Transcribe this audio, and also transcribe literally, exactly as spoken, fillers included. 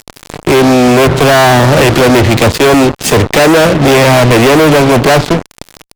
en nuestra planificación cercana, de a mediano y largo plazo,